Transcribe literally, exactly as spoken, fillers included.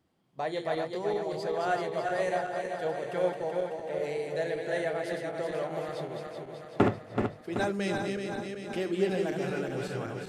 Vaya para YouTube, se vaya papera, choco, choco, eh, dale play a ver si lo vamos a subir. Finalmente, ¿qué viene en la carrera de José Báez?